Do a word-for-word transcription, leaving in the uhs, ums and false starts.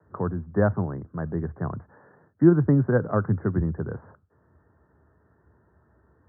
Court is definitely my biggest challenge. A few of the things that are contributing to this.